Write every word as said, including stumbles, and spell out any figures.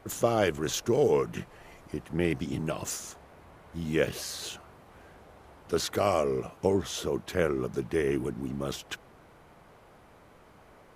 Five restored, it may be enough. Yes. The Skaal also tell of the day when we must